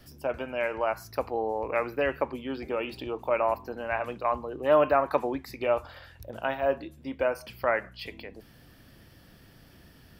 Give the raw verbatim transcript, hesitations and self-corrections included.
since I've been there the last couple, I was there a couple years ago. I used to go quite often, and I haven't gone lately. I went down a couple weeks ago, and I had the best fried chicken.